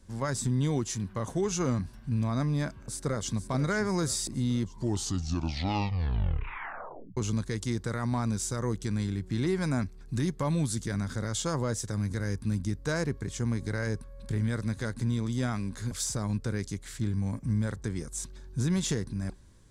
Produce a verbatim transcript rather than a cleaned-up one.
Васю не очень похожую, но она мне страшно понравилась. И по содержанию похожа на какие-то романы Сорокина или Пелевина. Да и по музыке она хороша. Вася там играет на гитаре, причем играет примерно как Нил Янг в саундтреке к фильму «Мертвец». Замечательная.